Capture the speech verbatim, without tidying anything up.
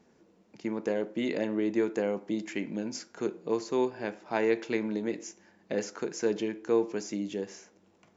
Chemotherapy and radiotherapy treatments could also have higher claim limits as could surgical procedures